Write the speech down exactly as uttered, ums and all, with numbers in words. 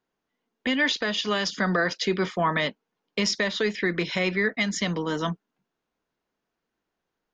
Men are specialized from birth to perform it, especially through behavior and symbolism.